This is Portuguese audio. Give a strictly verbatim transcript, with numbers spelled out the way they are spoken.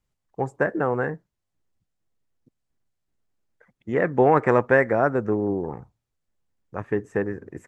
Considero não, né? E é bom aquela pegada do da feiticeira